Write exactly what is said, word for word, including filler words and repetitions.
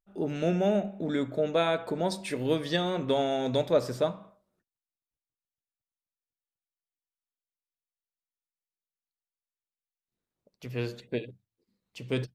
Au moment où le combat commence, tu reviens dans, dans toi, c'est ça? Tu peux, tu peux, tu peux.